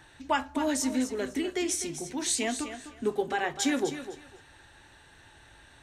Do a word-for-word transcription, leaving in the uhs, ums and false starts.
quatorze vírgula trinta e cinco por cento no comparativo